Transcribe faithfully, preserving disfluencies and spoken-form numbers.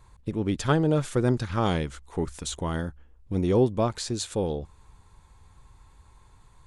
"It will be time enough for them to hive," quoth the squire, "when the old box is full."